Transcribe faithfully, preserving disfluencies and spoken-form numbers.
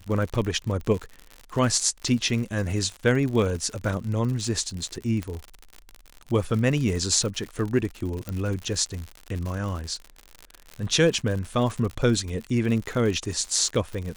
when I published my book, Christ's teaching and his very words about non-resistance to evil were for many years a subject for ridicule and low jesting in my eyes. And churchmen, far from opposing it, even encouraged this scoffing at